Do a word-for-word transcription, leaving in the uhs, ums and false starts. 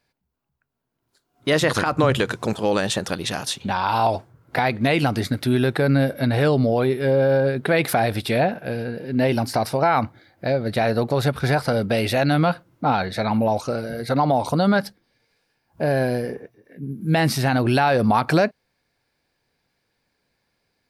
Jij zegt gaat nooit lukken, controle en centralisatie. Nou, kijk, Nederland is natuurlijk een, een heel mooi uh, kweekvijvertje. Hè? Uh, Nederland staat vooraan. Hè? Wat jij het ook wel eens hebt gezegd, uh, B S N-nummer. Nou, die zijn allemaal al, ge, zijn allemaal al genummerd. Uh, mensen zijn ook lui en makkelijk.